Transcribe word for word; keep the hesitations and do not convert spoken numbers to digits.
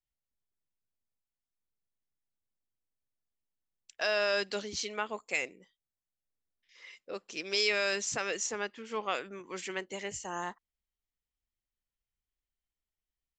Euh, d'origine marocaine. Ok, mais euh, ça, ça m'a toujours. euh, je m'intéresse à.